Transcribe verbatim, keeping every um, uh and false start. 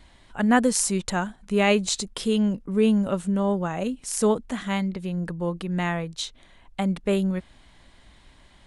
Another suitor, the aged King Ring of Norway, sought the hand of Ingeborg in marriage, and being re-